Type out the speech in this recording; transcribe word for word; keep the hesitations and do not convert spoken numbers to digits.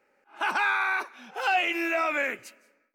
Ha ha! I love it!